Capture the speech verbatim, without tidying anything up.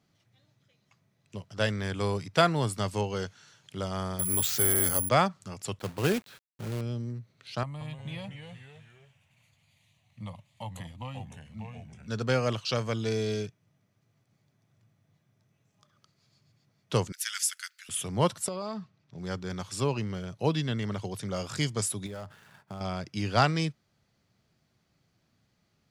לא, עדיין לא איתנו, אז נעבור לנושא הבא, ארצות הברית. שם נהיה? לא, אוקיי. בואי נדבר עכשיו על... טוב, נצא להפסקת פרסומות קצרה, ומיד נחזור עם עוד עניינים. אנחנו רוצים להרחיב בסוגיה האיראנית.